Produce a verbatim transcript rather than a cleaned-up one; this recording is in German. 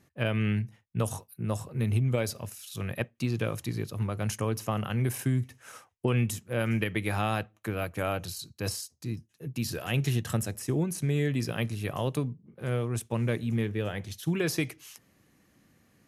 ähm, noch, noch einen Hinweis auf so eine App, die sie da, auf die sie jetzt offenbar ganz stolz waren, angefügt. Und ähm, der B G H hat gesagt, ja, das, das, die, diese eigentliche Transaktionsmail, diese eigentliche Autoresponder-E-Mail wäre eigentlich zulässig.